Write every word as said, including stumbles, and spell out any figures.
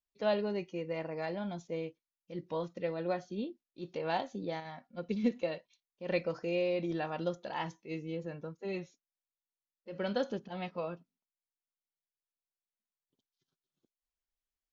algo de que de regalo, no sé, el postre o algo así, y te vas y ya no tienes que, que recoger y lavar los trastes y eso. Entonces, de pronto hasta está mejor.